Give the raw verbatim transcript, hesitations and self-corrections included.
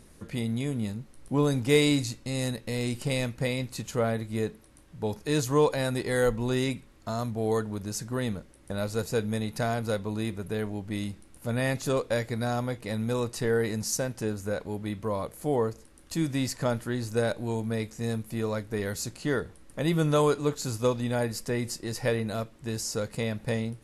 European Union will engage in a campaign to try to get both Israel and the Arab League on board with this agreement. And as I've said many times, I believe that there will be financial, economic, and military incentives that will be brought forth to these countries that will make them feel like they are secure. And even though it looks as though the United States is heading up this uh, campaign,